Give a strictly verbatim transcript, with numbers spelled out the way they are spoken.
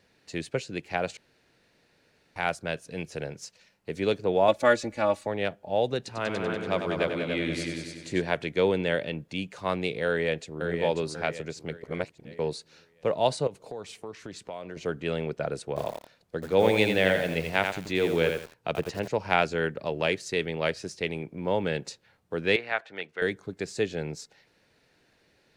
to, especially the catastrophic hazmat incidents. If you look at the wildfires in California, all the time in the recovery that we use to have to go in there and decon the area and to remove all those hazardous chemicals, but also, of course, first responders are dealing with that as well. They're going in there and they have to deal with a potential hazard, a life-saving, life-sustaining moment where they have to make very quick decisions.